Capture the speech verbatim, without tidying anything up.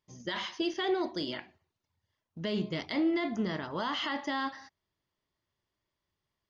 الزحف فنطيع بيد أن ابن رواحة